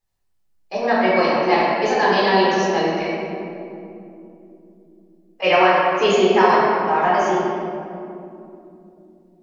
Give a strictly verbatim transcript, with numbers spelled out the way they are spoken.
Es una precuela, claro. Esa también la vi, no sé si la viste. Pero bueno, sí, sí, está buena. La verdad que sí.